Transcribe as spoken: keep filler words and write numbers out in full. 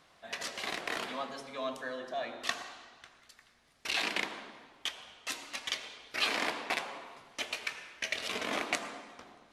You want this to go on fairly tight.